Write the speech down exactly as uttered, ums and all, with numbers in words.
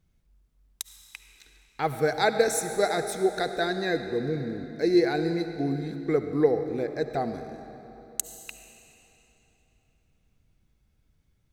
Ave aɖe si ƒe atiwo katã nye gbemumu eye alilikpo ɣi kple blɔ le etame.